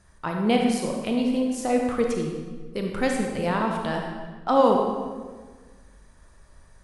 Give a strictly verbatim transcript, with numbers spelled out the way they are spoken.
I never saw anything so pretty. Then presently after, oh!